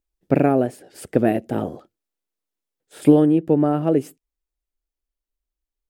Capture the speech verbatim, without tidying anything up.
Prales vzkvétal. Sloni pomáhali